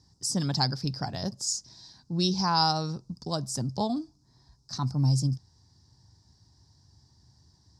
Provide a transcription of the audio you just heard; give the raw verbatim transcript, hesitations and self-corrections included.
cinematography credits. We have Blood Simple, Compromising